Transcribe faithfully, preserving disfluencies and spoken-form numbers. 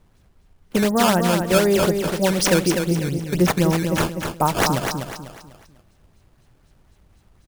In Iran and areas of the former Soviet Union, it is known as Basma.